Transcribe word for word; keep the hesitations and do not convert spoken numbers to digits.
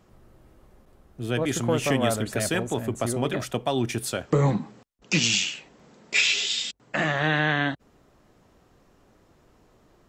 Запишем вот еще несколько сэмплов и посмотрим, что получится.